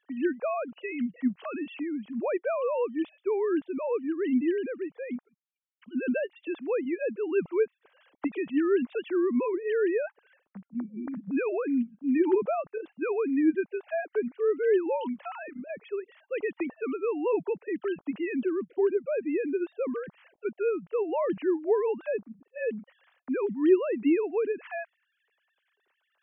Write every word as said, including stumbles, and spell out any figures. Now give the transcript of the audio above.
Your god came to punish you, to wipe out all of your stores and all of your reindeer and everything. And then that's just what you had to live with, because you were in such a remote area. No one knew about this. No one knew that this happened for a very long time, actually. Like, I think some of the local papers began to report it by the end of the summer, but the, the larger world had, had no real idea what had happened.